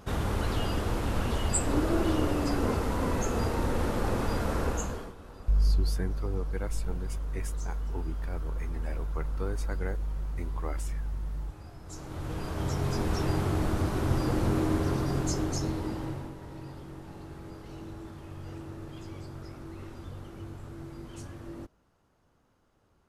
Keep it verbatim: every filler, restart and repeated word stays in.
Su centro de operaciones está ubicado en el aeropuerto de Zagreb, en Croacia.